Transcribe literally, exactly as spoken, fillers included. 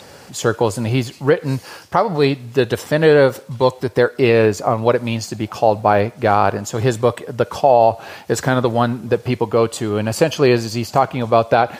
circles, and he's written probably the definitive book that there is on what it means to be called by God. And so his book, The Call, is kind of the one that people go to. And essentially, as he's talking about that,